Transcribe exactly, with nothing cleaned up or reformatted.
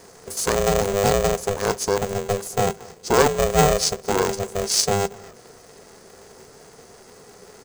defending a man from outside of a big four. So I'd be very surprised if we see